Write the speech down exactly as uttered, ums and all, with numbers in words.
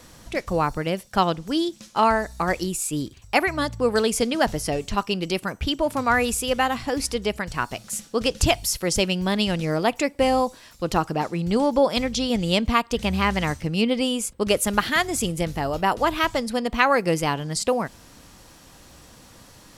cooperative called We Are R E C. Every month, we'll release a new episode talking to different people from R E C about a host of different topics. We'll get tips for saving money on your electric bill. We'll talk about renewable energy and the impact it can have in our communities. We'll get some behind-the-scenes info about what happens when the power goes out in a storm.